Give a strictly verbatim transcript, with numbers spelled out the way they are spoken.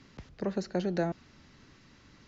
Просто скажи «да».